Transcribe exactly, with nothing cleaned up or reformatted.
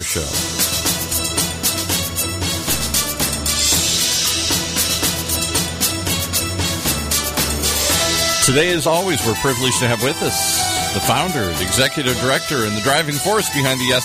Show. Today, as always, we're privileged to have with us the founder, the executive director, and the driving force behind the